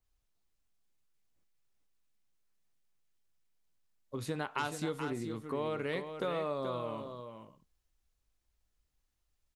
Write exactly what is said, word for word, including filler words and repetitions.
Opción A, ácido fluorídrico. Correcto.